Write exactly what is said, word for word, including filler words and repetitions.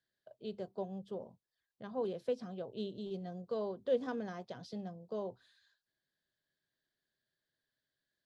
一个工作，然后也非常有意义，能够对他们来讲是能够